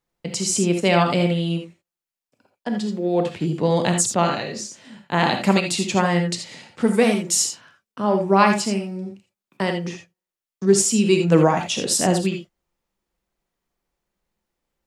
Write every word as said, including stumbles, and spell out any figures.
to see if there are any untoward people and spies uh, coming to try and prevent our writing and receiving the righteous as we